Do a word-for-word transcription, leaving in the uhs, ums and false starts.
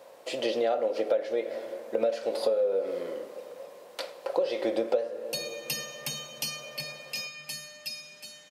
Je suis de général, donc j'ai pas le joué. Le match contre... Euh... Pourquoi j'ai que deux passes?